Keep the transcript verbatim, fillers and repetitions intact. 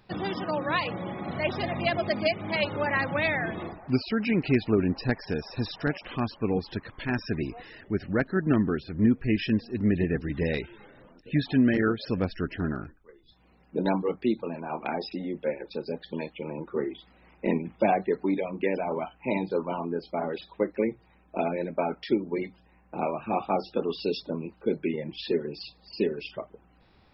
Constitutional right. They shouldn't be able to dictate what I wear. The surging caseload in Texas has stretched hospitals to capacity, with record numbers of new patients admitted every day. Houston Mayor Sylvester Turner. The number of people in our I C U beds has exponentially increased. In fact, if we don't get our hands around this virus quickly, uh, in about two weeks, our hospital system could be in serious, serious trouble.